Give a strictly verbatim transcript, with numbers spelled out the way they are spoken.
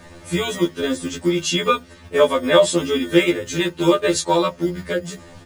Fios no Trânsito de Curitiba é o Wagnelson de Oliveira, diretor da Escola Pública de